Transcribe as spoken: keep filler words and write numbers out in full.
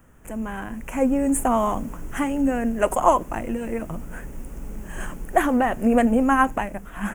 จะมาแค่ยื่นซองให้เงินแล้วก็ออกไปเลยเหรอทำแบบนี้มันไม่มากไปหรอคะ